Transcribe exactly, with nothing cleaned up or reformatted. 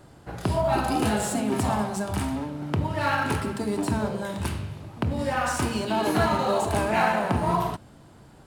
You be in the same time zone, looking through your timeline, seeing all the rainbows around.